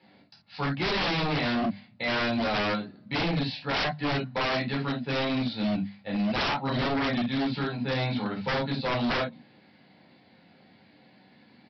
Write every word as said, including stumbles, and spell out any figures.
forgetting and, and uh, being distracted by different things and, and not remembering to do certain things or to focus on what